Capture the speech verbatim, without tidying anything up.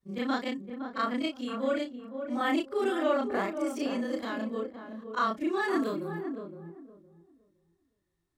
എന്റെ മകൻ അവന്റെ കീബോർഡിൽ മണിക്കൂറുകളോളം പ്രാക്ടീസ് ചെയ്യുന്നത് കാണുമ്പോൾ അഭിമാനം തോന്നുന്നു.